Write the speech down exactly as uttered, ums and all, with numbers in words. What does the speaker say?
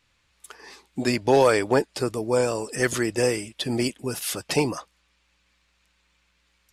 The boy went to the well every day to meet with Fatima.